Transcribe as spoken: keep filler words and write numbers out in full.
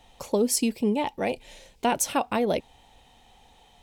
close you can get, right? That's how I like.